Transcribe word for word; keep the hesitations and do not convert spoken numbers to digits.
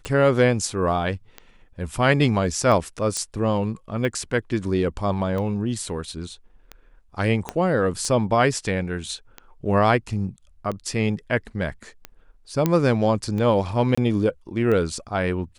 caravanserai, and finding myself thus thrown unexpectedly upon my own resources, I inquire of some bystanders where I can obtain ekmek. Some of them want to know how many liras I will